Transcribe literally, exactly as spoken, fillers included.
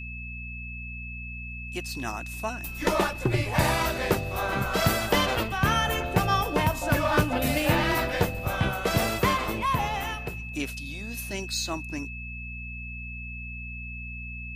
It's not fun. You ought to be having fun. Everybody, come on, have some fun with me. If you think something